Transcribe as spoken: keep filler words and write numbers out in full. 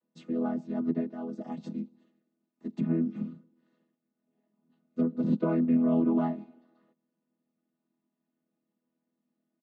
just realized the other day that was actually the tomb, the, the stone being rolled away.